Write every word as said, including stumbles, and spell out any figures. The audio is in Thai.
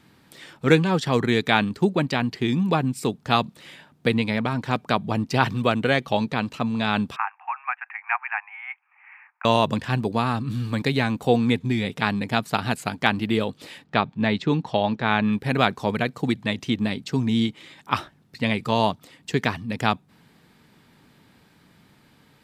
เรื่องเล่าชาวเรือกันทุกวันจันทร์ถึงวันศุกร์ครับเป็นยังไงบ้างครับกับวันจันทร์วันแรกของการทำงานผ่านพ้นมาจนถึงณเวลานี้ก็บางท่านบอกว่ามันก็ยังคงเหน็ดเหนื่อยกันนะครับสาหัสสาการทีเดียวกับในช่วงของการแพร่ระบาดของไวรัสโควิด สิบเก้า ในช่วงนี้อ่ะยังไงก็ช่วยกันนะครับ